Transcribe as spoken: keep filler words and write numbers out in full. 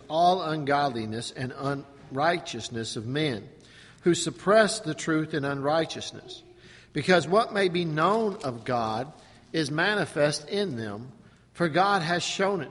all ungodliness and unrighteousness of men, who suppress the truth in unrighteousness. Because what may be known of God is manifest in them, for God has shown it